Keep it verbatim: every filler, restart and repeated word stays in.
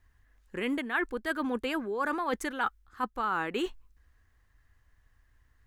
ரெண்டு நாள் புத்தக மூட்டைய ஓரமா வச்சிரலாம். அப்பாடி.